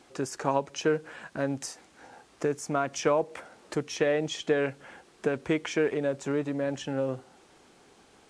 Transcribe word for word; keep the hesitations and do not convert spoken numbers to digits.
the sculpture, and that's my job, to change their the picture in a three-dimensional